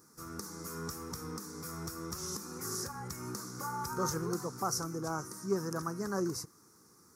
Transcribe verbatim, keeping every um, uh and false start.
doce minutos pasan de las diez de la mañana.